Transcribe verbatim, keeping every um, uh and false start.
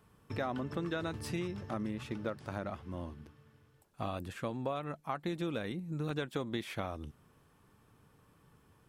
আমন্ত্রণ জানাচ্ছি আমি শিকদার তাহের আহমদ। আজ সোমবার আটই জুলাই দু হাজার চব্বিশ সাল।